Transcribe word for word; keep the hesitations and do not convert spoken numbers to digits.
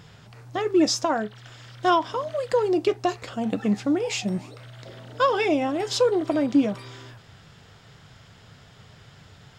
That'd be a start. Now, how are we going to get that kind of information? Oh, hey, I have sort of an idea.